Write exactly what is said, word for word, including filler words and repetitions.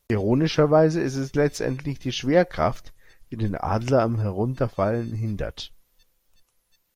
Ironischerweise ist es letztendlich die Schwerkraft, die den Adler am Herunterfallen hindert.